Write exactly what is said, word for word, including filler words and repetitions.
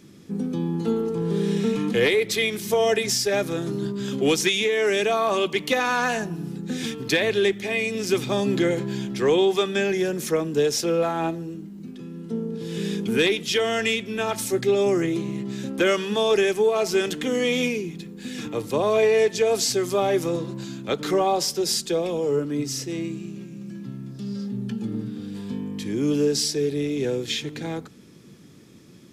eighteen forty-seven was the year it all began. Deadly pains of hunger drove a million from this land. They journeyed not for glory, their motive wasn't greed. A voyage of survival across the stormy seas to the city of Chicago.